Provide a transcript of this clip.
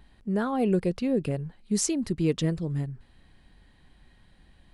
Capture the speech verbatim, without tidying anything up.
Now I look at you again. You seem to be a gentleman.